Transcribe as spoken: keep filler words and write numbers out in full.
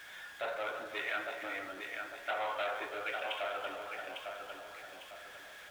Das sollten Sie ernst nehmen. Darauf weist die Berichterstatterin.